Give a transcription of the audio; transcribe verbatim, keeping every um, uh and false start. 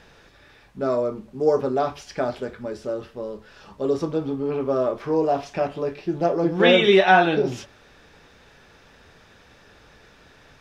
Now, I'm more of a lapsed Catholic myself, well, although sometimes I'm a bit of a prolapsed Catholic. Isn't that right, Brad? Really, Alan?